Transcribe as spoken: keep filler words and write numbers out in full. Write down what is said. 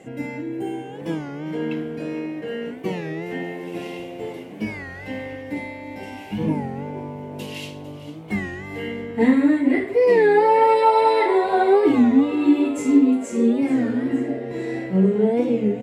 あなたの一日が終わる